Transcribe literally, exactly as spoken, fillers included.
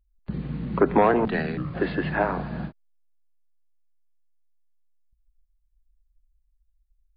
Good morning, Dave. This is Hal.